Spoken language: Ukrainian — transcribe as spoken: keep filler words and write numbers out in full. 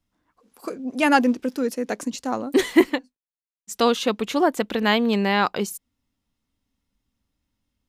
Я надінтерпретую це, я так не читала. З того, що я почула, це принаймні не ось